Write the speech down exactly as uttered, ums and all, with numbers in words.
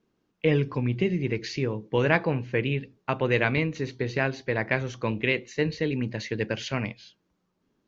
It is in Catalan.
El Comitè de Direcció podrà conferir apoderaments especials per a casos concrets sense limitació de persones.